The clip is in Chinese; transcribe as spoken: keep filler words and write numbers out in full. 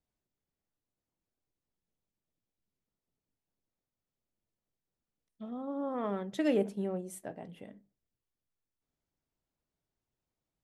哦，这个也挺有意思的感觉。